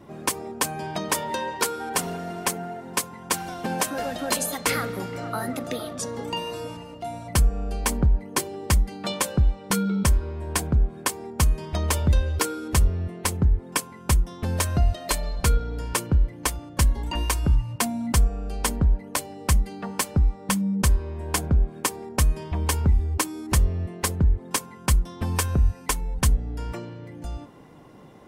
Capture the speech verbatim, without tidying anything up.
Producer Cargo on the beat.